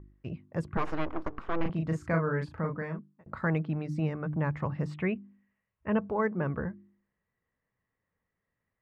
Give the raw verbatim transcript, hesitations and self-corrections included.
as president of the Carnegie Discoverers Program at Carnegie Museum of Natural History, and a board member